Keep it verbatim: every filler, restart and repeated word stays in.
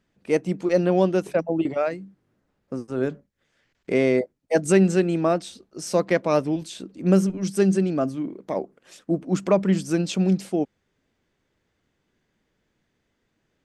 que é tipo, é na onda de Family Guy, estás a ver? É, é desenhos animados, só que é para adultos, mas os desenhos animados, o- pá, o- os próprios desenhos são muito fofos.